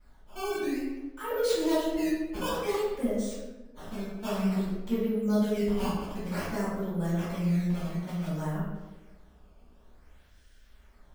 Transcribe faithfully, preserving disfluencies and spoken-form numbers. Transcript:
Holy, I was imagining talk like this. Um, giving Mother Pop that little lamp in her lap.